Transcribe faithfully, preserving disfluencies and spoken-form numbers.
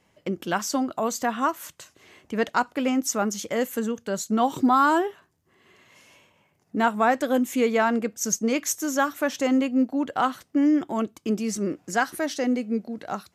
Entlassung aus der Haft. Die wird abgelehnt. zweitausendelf versucht das nochmal. Nach weiteren vier Jahren gibt es das nächste Sachverständigengutachten. Und in diesem Sachverständigengutachten